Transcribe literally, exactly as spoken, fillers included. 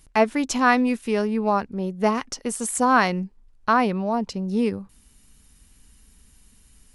Every time you feel you want me, that is a sign I am wanting you.